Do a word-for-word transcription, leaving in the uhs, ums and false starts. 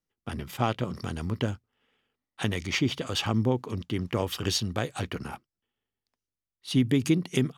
meinem Vater und meiner Mutter, einer Geschichte aus Hamburg und dem Dorf Rissen bei Altona. Sie beginnt im